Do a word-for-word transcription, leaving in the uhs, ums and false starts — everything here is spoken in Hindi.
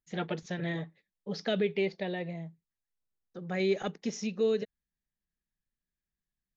तीसरा पर्सन है उसका भी टेस्ट अलग है। तो भाई अब किसी को